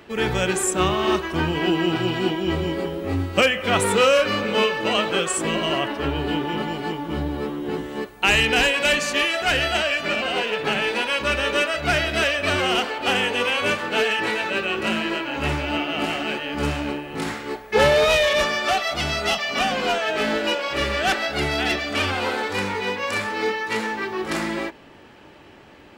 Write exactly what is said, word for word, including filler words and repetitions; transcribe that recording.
Reversatul, hai ca să nu mă vadă satul. Ai dai dai și dai dai dai, hai dai dai dai dai dai dai dai, hai dai dai dai dai dai dai dai.